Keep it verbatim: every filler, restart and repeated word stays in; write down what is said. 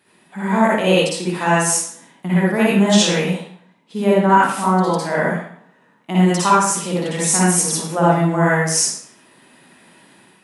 Her heart ached because, in her great misery, he had not fondled her and intoxicated her senses with loving words.